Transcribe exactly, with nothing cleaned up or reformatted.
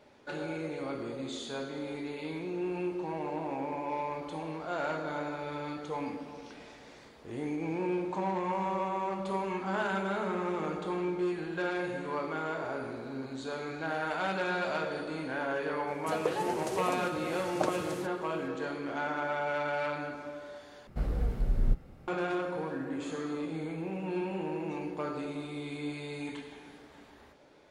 وابن السبيل إن كنتم آمنتم إن كنتم آمنتم بالله وما أنزلنا على عبدنا يوم الفرقان يوم التقى الجمعان على كل شيء قدير